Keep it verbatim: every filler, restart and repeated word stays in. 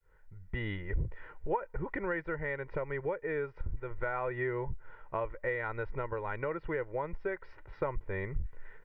B. What? Who can raise their hand and tell me what is the value of A on this number line? Notice we have one sixth something.